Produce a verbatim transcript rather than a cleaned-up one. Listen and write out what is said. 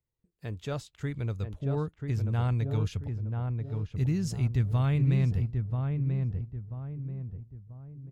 And just treatment of the and poor is non-negotiable. Is non-negotiable. It is a divine mandate. Divine mandate. Divine mandate. Divine mandate.